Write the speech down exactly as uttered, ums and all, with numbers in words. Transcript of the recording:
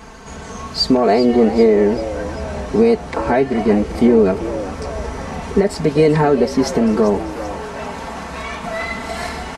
Small engine here with hydrogen fuel. Let's begin how the system goes.